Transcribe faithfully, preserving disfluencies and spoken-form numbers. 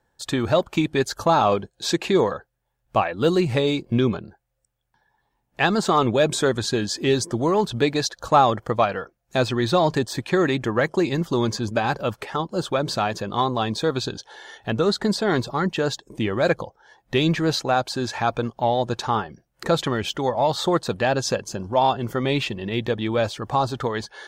to help keep its cloud secure by Lily Hay Newman. Amazon Web Services is the world's biggest cloud provider. As a result, its security directly influences that of countless websites and online services. And those concerns aren't just theoretical. Dangerous lapses happen all the time. Customers store all sorts of datasets and raw information in A W S repositories,